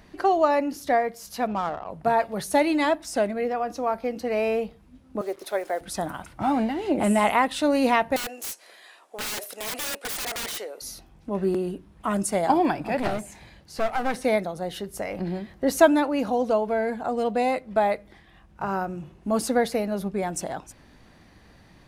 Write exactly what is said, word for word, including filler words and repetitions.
One starts tomorrow, but we're setting up, so anybody that wants to walk in today will get the twenty-five percent off. Oh, nice. And that actually happens with ninety-eight percent of our shoes will be on sale. Oh my goodness. Okay? So of our sandals, I should say. Mm-hmm. There's some that we hold over a little bit, but um, most of our sandals will be on sale.